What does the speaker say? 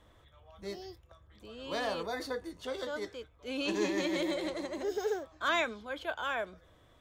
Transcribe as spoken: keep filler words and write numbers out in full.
Teeth. Teeth. Where? Where's your teeth? Show your Show teeth. teeth. Arm. Where's your arm?